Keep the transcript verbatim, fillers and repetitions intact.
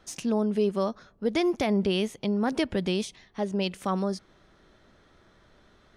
Loan waiver within ten days in Madhya Pradesh has made farmers